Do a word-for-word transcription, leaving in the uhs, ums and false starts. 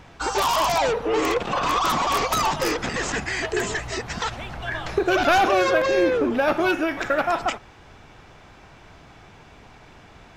That was a, that was a crop.